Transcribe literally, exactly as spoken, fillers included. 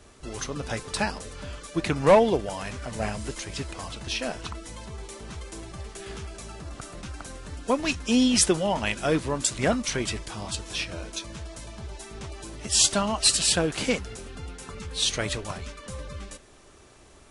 water on the paper towel, we can roll the wine around the treated part of the shirt. When we ease the wine over onto the untreated part of the shirt, it starts to soak in straight away.